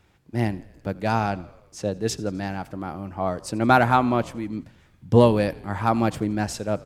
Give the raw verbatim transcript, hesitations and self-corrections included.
Man, but God said, this is a man after my own heart. So no matter how much we blow it or how much we mess it up,